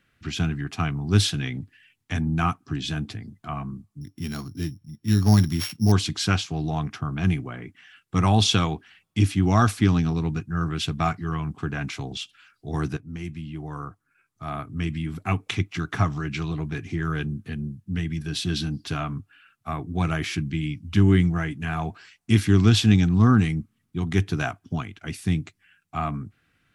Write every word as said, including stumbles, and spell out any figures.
percent of your time listening and not presenting. Um, you know, it, you're going to be more successful long-term anyway, but also if you are feeling a little bit nervous about your own credentials, or that maybe you're, uh, maybe you've outkicked your coverage a little bit here, and, and maybe this isn't um, uh, what I should be doing right now. If you're listening and learning, you'll get to that point. I think um,